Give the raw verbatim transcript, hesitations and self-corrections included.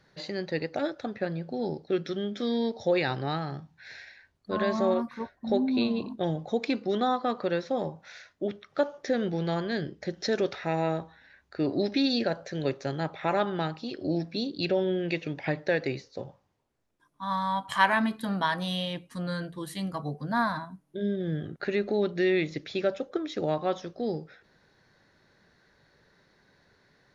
날씨는 되게 따뜻한 편이고, 그리고 눈도 거의 안 와. 그래서 아, 거기, 그렇군요. 어, 거기 문화가 그래서 옷 같은 문화는 대체로 다 그 우비 같은 거 있잖아. 바람막이, 우비, 이런 게 좀 발달돼 있어. 아, 바람이 좀 많이 부는 도시인가 보구나. 음, 그리고 늘 이제 비가 조금씩 와가지고